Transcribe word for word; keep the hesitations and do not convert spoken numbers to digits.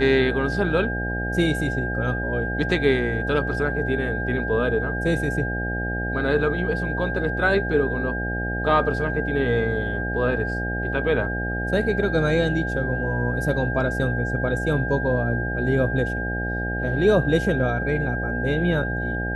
Eh, ¿Conoces el LOL? Sí, sí, sí, conozco, voy. Viste que todos los personajes tienen, tienen poderes, ¿no? Sí, sí, sí. Bueno, es lo mismo, es un Counter-Strike, pero con los... cada personaje tiene poderes. ¿Y está pera? ¿Sabes qué? Creo que me habían dicho como esa comparación, que se parecía un poco al, al League of Legends. El League of Legends lo agarré en la pandemia y